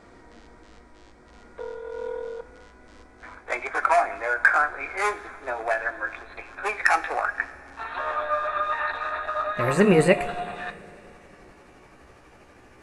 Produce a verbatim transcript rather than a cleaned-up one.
Thank you for calling. There currently is no weather emergency. Please come to work. There's the music.